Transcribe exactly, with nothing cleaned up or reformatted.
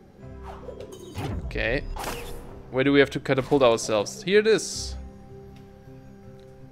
Okay. Where do we have to catapult ourselves? Here it is.